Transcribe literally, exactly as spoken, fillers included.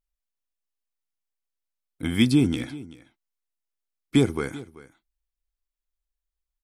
Введение. Первое.